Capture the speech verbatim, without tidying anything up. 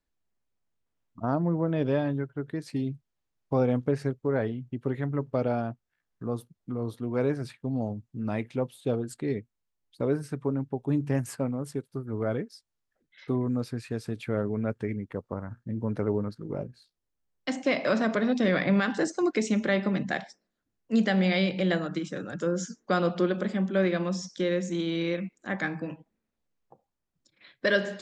Ah, muy buena idea. Yo creo que sí. Podría empezar por ahí. Y por ejemplo, para los, los lugares así como nightclubs, ya ves que pues, a veces se pone un poco intenso, ¿no? Ciertos lugares. Tú no sé si has hecho alguna técnica para encontrar buenos lugares. Es que, o sea, por eso te digo, en Maps es como que siempre hay comentarios y también hay en las noticias, ¿no? Entonces, cuando tú, por ejemplo, digamos, quieres ir a Cancún, pero